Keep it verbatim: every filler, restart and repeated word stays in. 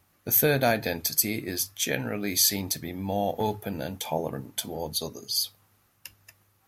The third identity is generally seen to be more open and tolerant towards others.